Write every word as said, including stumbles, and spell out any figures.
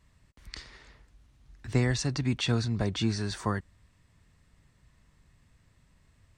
They are said to be chosen by Jesus for